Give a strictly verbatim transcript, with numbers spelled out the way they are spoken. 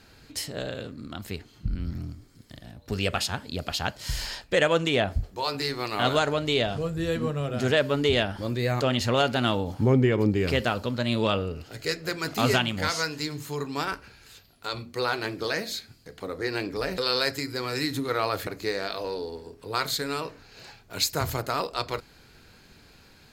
Eh, en fi, podia passar, i ha passat. Pere, bon dia. Bon dia i bona hora. Eduard, bon dia. Bon dia i bona hora. Josep, bon dia. Bon dia. Toni, saludat de nou. Bon dia, bon dia. Què tal? Com teniu el, Aquest dematí els ànims? Acaben d'informar en plan anglès, però ben anglès, l'Atlètic de Madrid jugarà a la perquè l'Arsenal està fatal a part